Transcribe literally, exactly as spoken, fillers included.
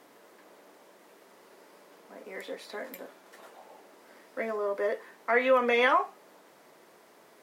My ears are starting to ring a little bit. Are you a male?